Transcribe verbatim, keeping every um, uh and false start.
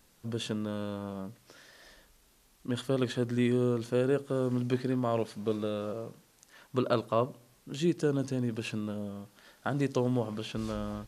باش ن ما يخفالكش هاد لي الفريق من بكري معروف بال بالالقاب. جيت انا تاني باش ن... عندي طموح باش ن...